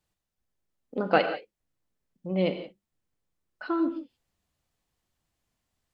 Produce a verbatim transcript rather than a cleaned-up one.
なんか、ね、関